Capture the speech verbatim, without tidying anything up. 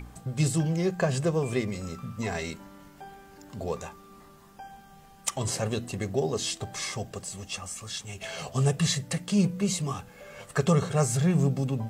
безумнее каждого времени, дня и года. Он сорвет тебе голос, чтоб шепот звучал слышней. Он напишет такие письма, в которых разрывы будут